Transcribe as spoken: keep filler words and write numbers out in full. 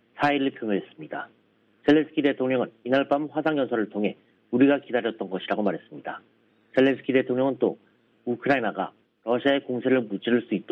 사의를 표명했습니다. 젤렌스키 대통령은 이날 밤 화상연설을 통해 우리가 기다렸던 것이라고 말했습니다. 젤렌스키 대통령은 또 우크라이나가 러시아의 공세를 무찌를 수 있도록